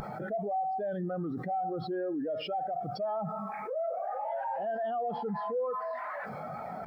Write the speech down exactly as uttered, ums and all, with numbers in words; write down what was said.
A couple outstanding members of Congress here. We got Shaka Fattah and Allison Schwartz.